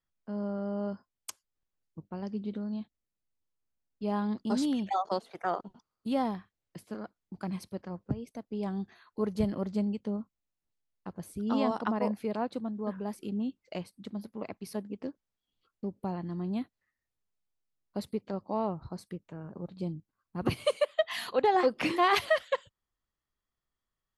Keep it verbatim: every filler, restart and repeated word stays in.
Eh, lupa lagi judulnya. Yang ini, Hospital, hospital. ya, setel- bukan hospital place, tapi yang urgent-urgent gitu. Apa sih yang Oh, aku kemarin viral cuma dua belas ini, eh cuma sepuluh episode gitu. Lupa lah namanya. Hospital call, hospital urgent. Apa? Udahlah, oke. Kak.